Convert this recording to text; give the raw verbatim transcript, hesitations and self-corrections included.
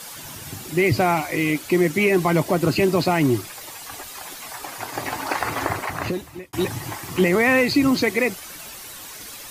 de esa eh, que me piden para los cuatrocientos años. Yo, le, le, les voy a decir un secreto.